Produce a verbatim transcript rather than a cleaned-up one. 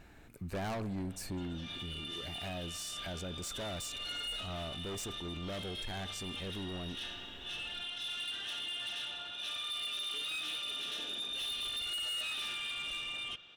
value to, you know, as as I discussed, uh, basically level taxing everyone.